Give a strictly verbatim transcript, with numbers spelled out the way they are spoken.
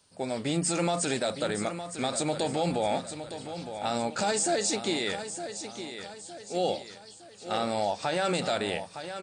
このびんつる祭りだったり、ま、松本ボンボン、あの、開催時期を、あの、早めたり、